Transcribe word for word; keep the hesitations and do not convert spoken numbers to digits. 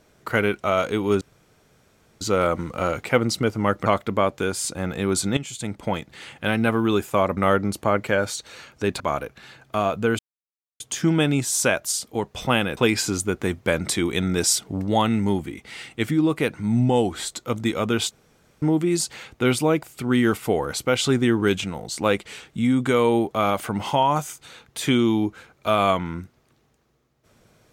credit. Uh, it was um, uh, Kevin Smith and Mark talked about this, and it was an interesting point. And I never really thought of Narden's podcast. They talked about it. Uh, there's too many sets or planet places that they've been to in this one movie. If you look at most of the other movies, there's like three or four, especially the originals. Like you go uh, from Hoth to um,